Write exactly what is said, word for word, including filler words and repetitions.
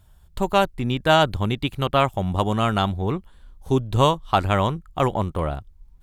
থকা তিনিটা ধ্বনিতীক্ষ্ণতাৰ সম্ভাৱনাৰ নাম হ'ল শুদ্ধ, সাধাৰণ আৰু অন্তৰা।